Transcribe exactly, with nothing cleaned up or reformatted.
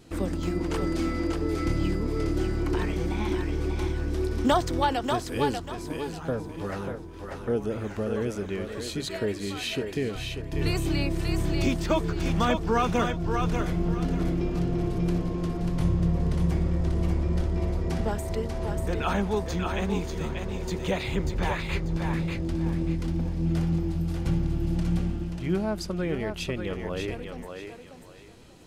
For you, for you, you, you are a lamb. Not one of, not one of, not one of. Her brother, her, the, her brother is a dude, because she's crazy as shit too. Please leave, please leave. He took he my took brother, my brother. Busted, busted. Then I will do I anything, will do anything to get him to back. Get him back. You have something you on your chin, young lady. Young lady.